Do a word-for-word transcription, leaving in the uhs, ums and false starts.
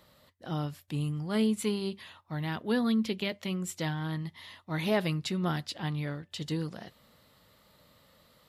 of being lazy or not willing to get things done or having too much on your to-do list.